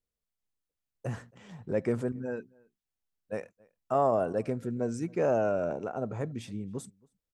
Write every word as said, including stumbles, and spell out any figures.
لكن في الم... اه لكن في المزيكا، لا انا بحب شيرين. بص،